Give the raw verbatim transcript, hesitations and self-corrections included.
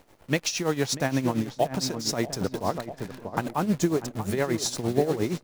Make sure you're standing on the opposite side to the plug and undo it very slowly